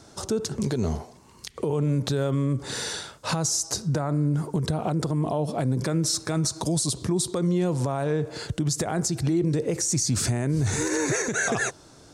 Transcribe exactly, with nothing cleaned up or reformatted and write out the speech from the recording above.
Genau. Und ähm, hast dann unter anderem auch ein ganz, ganz großes Plus bei mir, weil du bist der einzig lebende Ecstasy-Fan.